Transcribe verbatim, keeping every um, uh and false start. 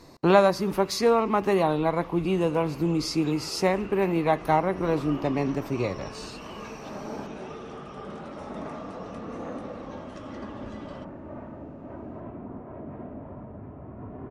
La desinfecció del material i la recollida dels domicilis sempre anirà a càrrec de l'Ajuntament de Figueres.